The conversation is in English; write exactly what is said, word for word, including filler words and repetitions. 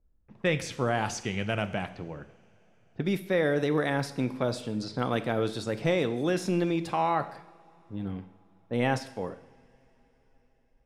Thanks for asking, and then I'm back to work. To be fair, they were asking questions. It's not like I was just like, hey, listen to me talk. You know, they asked for it.